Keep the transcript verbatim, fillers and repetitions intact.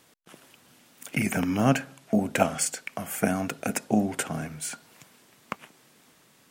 Either mud or dust are found at all times.